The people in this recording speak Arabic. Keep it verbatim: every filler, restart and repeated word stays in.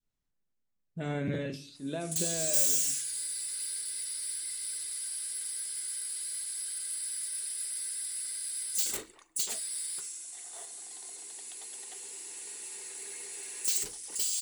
آه ماشي. اللاعب ده